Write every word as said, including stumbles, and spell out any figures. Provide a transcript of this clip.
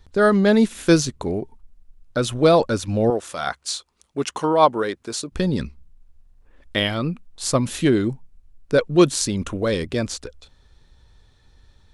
There are many physical as well as moral facts which corroborate this opinion, and some few that would seem to weigh against it.